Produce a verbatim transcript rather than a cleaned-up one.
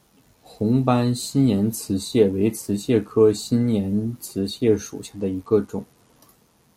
红斑新岩瓷蟹为瓷蟹科新岩瓷蟹属下的一个种。